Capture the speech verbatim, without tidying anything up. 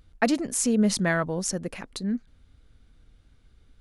"I didn't see Miss Marrable," said the captain.